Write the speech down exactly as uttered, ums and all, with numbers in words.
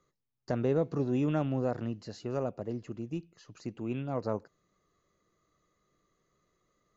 També va produir una modernització de l'aparell jurídic substituint els alcaldes.